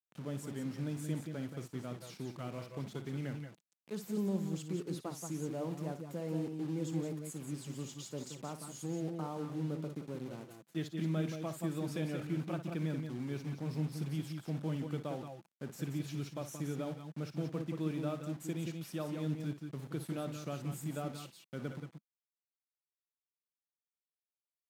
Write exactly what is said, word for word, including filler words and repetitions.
que bem sabemos, nem sempre têm facilidade de se deslocar aos pontos de atendimento. Este novo espaço cidadão, Tiago, tem o mesmo leque de serviços dos restantes espaços ou há alguma particularidade? Este primeiro espaço cidadão sénior reúne praticamente o mesmo conjunto de serviços que compõe o catálogo de serviços do espaço cidadão, mas com a particularidade de serem especialmente vocacionados às necessidades da população.